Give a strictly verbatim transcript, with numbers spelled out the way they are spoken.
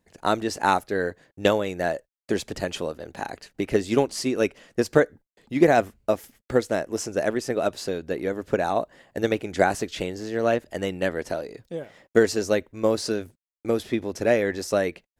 I'm just after knowing that there's potential of impact, because you don't see like this per you could have a f person that listens to every single episode that you ever put out, and they're making drastic changes in your life, and they never tell you. Yeah. Versus like most of most people today are just like,